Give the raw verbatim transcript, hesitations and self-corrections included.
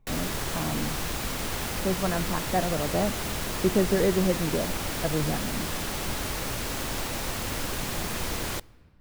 Um, just want to unpack that a little bit, because there is a hidden gift of resentment.